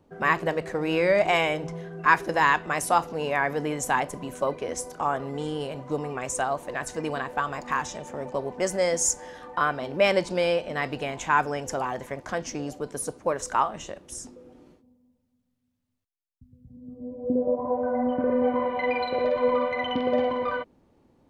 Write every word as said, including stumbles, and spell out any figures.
my academic career, and after that, my sophomore year, I really decided to be focused on me and grooming myself, and that's really when I found my passion for global business um, and management, and I began traveling to a lot of different countries with the support of scholarships.